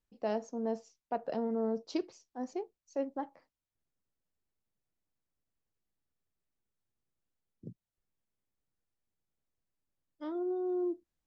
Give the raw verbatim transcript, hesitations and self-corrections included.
papitas, unas pata- unos chips, así, snack. Mm,